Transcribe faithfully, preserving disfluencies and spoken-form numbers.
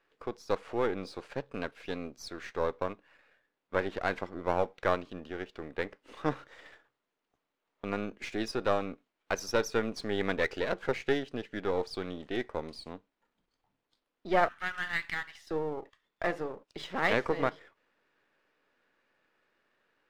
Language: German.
kurz davor, in so Fettnäpfchen zu stolpern, weil ich einfach überhaupt gar nicht in die Richtung denke. Und dann stehst du da, also selbst wenn es mir jemand erklärt, verstehe ich nicht, wie du auf so eine Idee kommst, ne? Ja, weil man halt gar nicht so, also ich weiß ja, guck nicht. Mal.